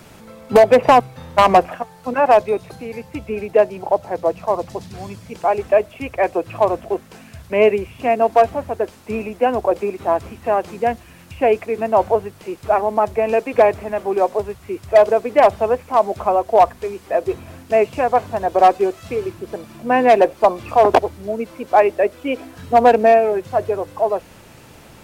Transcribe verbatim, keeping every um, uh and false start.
მოგესალმებით ამას ხმონა რადიო თბილისი დილიდან იმყოფება ჩხოროწყუს მუნიციპალიტეტში, კერძოდ ჩხოროწყუს მერის შენობასთან, სადაც დილიდან უკვე დილის ათი საათიდან შეიკრიბნენ ოპოზიციის წარმომადგენლები, გაერთიანებული ოპოზიციის წევრები და ასევე სამოქალაქო აქტივისტები. მე შევახსენებ რადიო თბილისის მსმენელებს, რომ ჩხოროწყუს მუნიციპალიტეტში ნომერ მეორე საჯარო სკოლაში